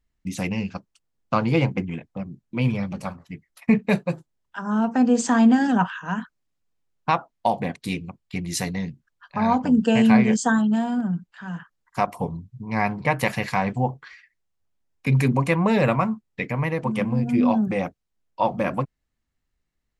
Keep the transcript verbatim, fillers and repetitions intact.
ดีไซเนอร์ครับตอนนี้ก็ยังเป็นอยู่แหละแต่ไม่มีงานประจำเลย อ๋อเป็นดีไซเนอร์เหรอคะครับออกแบบเกมครับเกมดีไซเนอร์อ๋ออ่าผมเป็นเกมคล้ายๆกับดีไซเนอร์ค่ะครับผมงานก็จะคล้ายๆพวกกึ่งกึ่งโปรแกรมเมอร์ละมั้งแต่ก็ไม่ได้โปรอืแกรมเมอร์คือออกแบบมออกแบบว่า